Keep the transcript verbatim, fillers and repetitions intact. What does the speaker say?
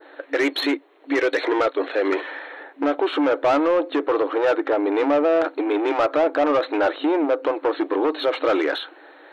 Ρήψη πυροτεχνημάτων, Θέμη. Να ακούσουμε πάνω και πρωτοχρονιάτικα μηνύματα, μηνύματα κάνοντας την αρχή με τον Πρωθυπουργό της Αυστραλίας.